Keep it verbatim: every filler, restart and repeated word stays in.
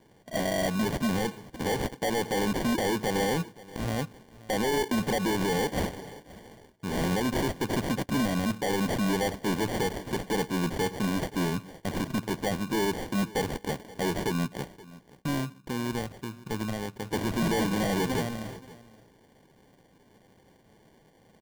A dnešní host, host Pavel Palenský, ahoj Pavel. Aha. Pavel ultraběžec, velice specifickým jménem Palenský je vás pouze šest v České republice, si nejistý, a všichni pocházíte z Polska a Jeseníce. No, to je asi rodinná věta. Takže to bude rodinná věta.